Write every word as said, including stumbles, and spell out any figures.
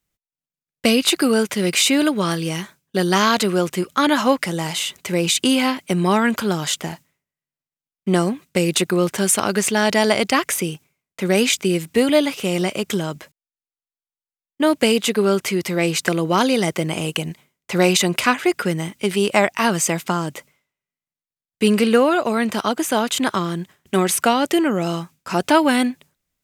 Beidir go bhfuil tú ag siúl abhaile le lád a bhfuil tú anthóca leis tar éis ihe i mar an choláiste. nó beidir go bhfuil tusa agus lád eile i dtaxi tar éis díobh bualadh le chéile ag club. nó beidir go bhfuil tú tar éis dul abhaile le duine éigin tar éis an ceathrú cuine a bhí ar amhas ar fad. Bíonn go leor orintha agus áit na an nóair scáú na rá, cá tá wein,